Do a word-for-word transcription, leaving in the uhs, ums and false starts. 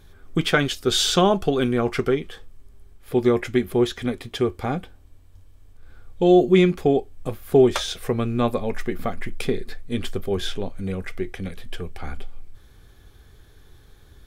We changed the sample in the Ultrabeat for the Ultrabeat voice connected to a pad. Or we import a voice from another Ultrabeat factory kit into the voice slot in the Ultrabeat connected to a pad.